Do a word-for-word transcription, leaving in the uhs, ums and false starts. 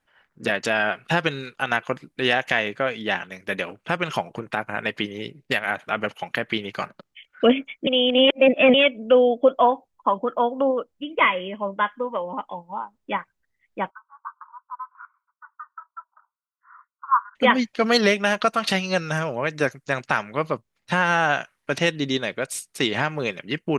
อยากจะถ้าเป็นอนาคตระยะไกลก็อีกอย่างหนึ่งแต่เดี๋ยวถ้าเป็นของคุณตั๊กนะในปีนี้อย่างอ่ะเอาแบบของแค่ปีนี้ก่อนเว้ยนี่นี่นี่อันนี้ดูคุณโอ๊กของคุณโอ๊กดูยิ่งใหญ่ของตั๊กดูแบบว่าอ๋ออยากอยากอยากก็ไม่ก็ไม่เล็กนะก็ต้องใช้เงินนะผมว่าอย่างอย่างต่ำก็แบบถ้าประเทศดีๆหน่อยก็สี่ห้าหมื่นแบบญี่ปุ่น